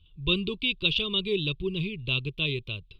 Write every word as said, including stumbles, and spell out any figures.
बंदुकी कशामागे लपूनही डागता येतात.